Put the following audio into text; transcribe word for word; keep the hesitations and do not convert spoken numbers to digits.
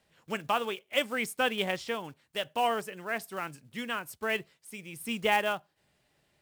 When, by the way, every study has shown that bars and restaurants do not spread. C D C data